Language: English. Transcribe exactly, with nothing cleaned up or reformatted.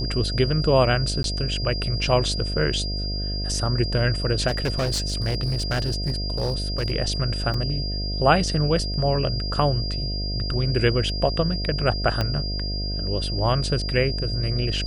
which was given to our ancestors by King Charles the First, as some return for the sacrifices made in His Majesty's cause by the Esmond family, lies in Westmoreland County, between the rivers Potomac and Rappahannock, and was once as great as an English